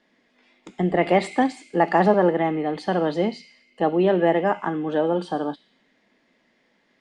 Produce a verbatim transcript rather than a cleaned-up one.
Entre aquestes, la Casa del Gremi dels Cervesers, que avui alberga el Museu dels Cervesers.